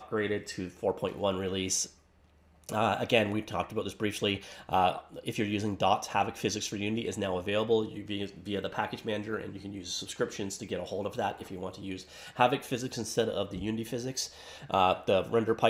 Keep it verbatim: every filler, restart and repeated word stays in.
upgraded to four point one release. Uh, again, we talked about this briefly. Uh, if you're using Dot's Havok Physics for Unity is now available you via, via the package manager, and you can use subscriptions to get a hold of that if you want to use Havok Physics instead of the Unity Physics. Uh, the render pipe